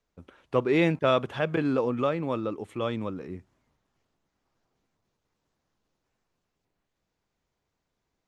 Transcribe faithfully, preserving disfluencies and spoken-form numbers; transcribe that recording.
طب ايه، انت بتحب الاونلاين ولا الاوفلاين ولا ايه؟